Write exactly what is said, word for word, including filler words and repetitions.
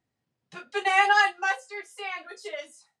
B- banana and mustard sandwiches.